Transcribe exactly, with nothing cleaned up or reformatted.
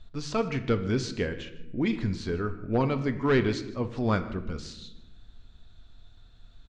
The subject of this sketch we consider one of the greatest of philanthropists.